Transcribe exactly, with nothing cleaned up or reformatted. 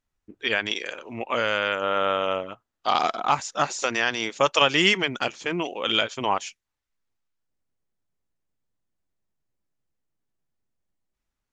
يعني م- آه، أحسن أحسن يعني فترة ليه من ألفين ل ألفين وعشرة.